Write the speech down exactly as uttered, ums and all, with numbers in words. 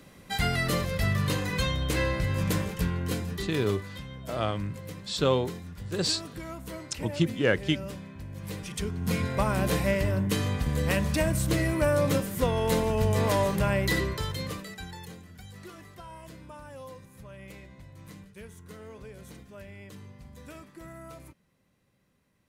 Too. Um, so this will keep, yeah, keep. She took me by the hand and danced me around the floor all night. Goodbye to my old flame. This girl is to blame. The girl.